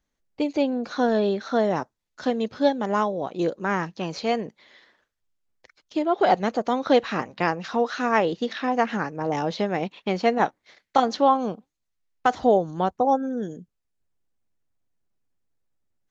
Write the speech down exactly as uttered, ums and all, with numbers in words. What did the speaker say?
จริงๆเคยเคยแบบเคยมีเพื่อนมาเล่าอ่ะเยอะมากอย่างเช่นคิดว่าคุณแอดน่าจะต้องเคยผ่านการเข้าค่ายที่ค่ายทหารมาแล้วใช่ไหมอย่างเช่นแบบตอนช่วงประถมมต้น